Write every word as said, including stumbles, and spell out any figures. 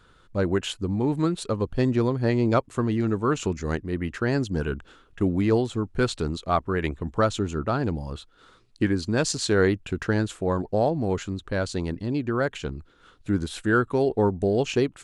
by which the movements of a pendulum hanging up from a universal joint may be transmitted to wheels or pistons operating compressors or dynamos, it is necessary to transform all motions passing in any direction through the spherical or bowl-shaped